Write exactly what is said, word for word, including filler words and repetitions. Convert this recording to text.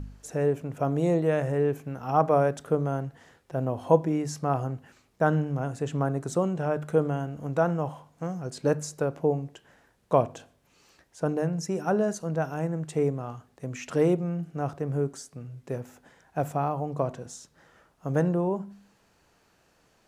helfen, Familie helfen, Arbeit kümmern, dann noch Hobbys machen, dann sich um meine Gesundheit kümmern und dann noch ne, als letzter Punkt Gott. Sondern sieh alles unter einem Thema, dem Streben nach dem Höchsten, der Erfahrung Gottes. Und wenn du